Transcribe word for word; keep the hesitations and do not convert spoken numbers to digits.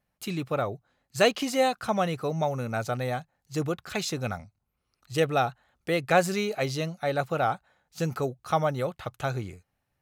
थिलिफोराव जायखिजाया खामानिखौ मावनो नाजानाया जोबोद खायसो गोनां, जेब्ला बे गाज्रि आइजें-आइलाफोरा जोंखौ खामानियाव थाबथाहोयो!